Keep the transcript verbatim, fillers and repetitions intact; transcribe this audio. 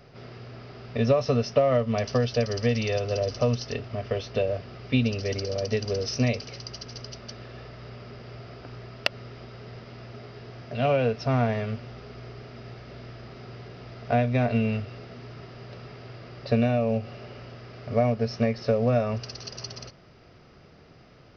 It was also the star of my first ever video that I posted, my first uh, feeding video I did with a snake. And over the time, I've gotten to know about the snake so well